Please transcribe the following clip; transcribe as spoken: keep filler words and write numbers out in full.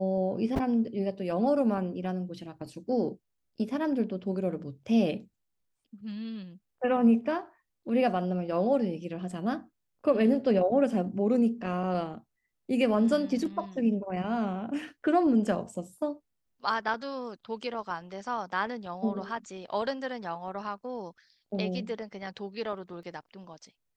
어, 이 사람들 여기가 또 영어로만 일하는 곳이라 가지고 이 사람들도 독일어를 못해. 음, 그러니까 우리가 만나면 영어로 얘기를 하잖아. 그럼 얘는 또 영어를 잘 모르니까 이게 완전 음. 뒤죽박죽인 거야. 그런 문제 없었어? 아, 나도 독일어가 안 돼서 나는 영어로 어, 하지. 어른들은 영어로 하고 어. 애기들은 그냥 독일어로 놀게 놔둔 거지.